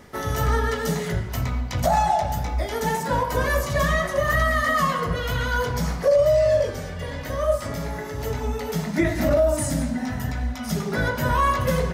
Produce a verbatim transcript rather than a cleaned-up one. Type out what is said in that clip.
Get closer now to my